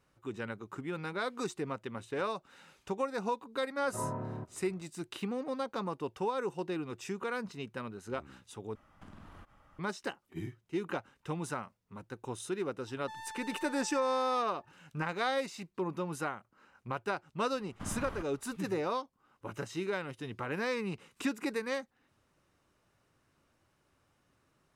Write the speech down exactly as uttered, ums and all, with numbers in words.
じゃなく首を長くして待ってましたよ。ところで報告があります。先日着物仲間ととあるホテルの中華ランチに行ったのですが、うん、そこましたっていうかトムさんまたこっそり私の後つけてきたでしょう。長い尻尾のトムさんまた窓に姿が映ってたよ。私以外の人にバレないように気をつけてね。